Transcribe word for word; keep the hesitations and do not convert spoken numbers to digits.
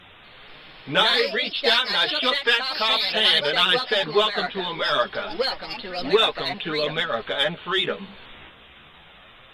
No, I reached out and I shook that cop's hand and I said, welcome to America. Welcome to America. Welcome to America and freedom.